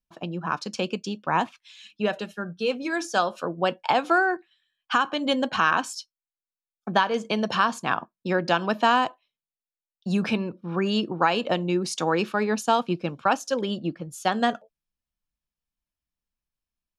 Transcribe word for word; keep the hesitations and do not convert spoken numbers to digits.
and you have to take a deep breath. You have to forgive yourself for whatever happened in the past. That is in the past now. You're done with that. You can rewrite a new story for yourself. You can press delete. You can send that